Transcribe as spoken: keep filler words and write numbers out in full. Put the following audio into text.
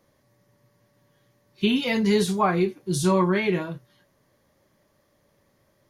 He and his wife, Zoraida,